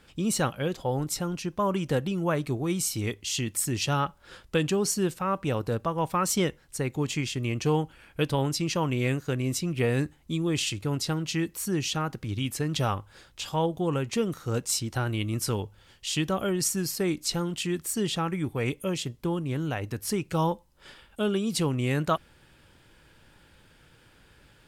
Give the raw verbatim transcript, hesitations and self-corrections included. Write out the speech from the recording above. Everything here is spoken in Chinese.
影响儿童枪支暴力的另外一个威胁是刺杀。本周四发表的报告发现，在过去十年中，儿童、青少年和年轻人因为使用枪支自杀的比例增长，超过了任何其他年龄组。十到二十四岁枪支自杀率为二十多年来的最高。二零一九年到